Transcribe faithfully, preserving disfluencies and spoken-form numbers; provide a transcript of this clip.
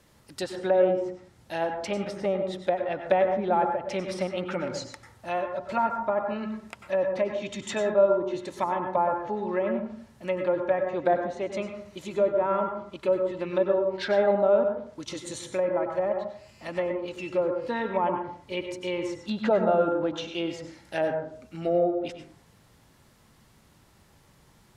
displays uh, ten percent ba battery life at ten percent increments. Uh, a plus button uh, takes you to turbo, which is defined by a full ring, and then it goes back to your battery setting. If you go down, it goes to the middle trail mode, which is displayed like that. And then if you go third one, it is eco mode, which is uh, more... If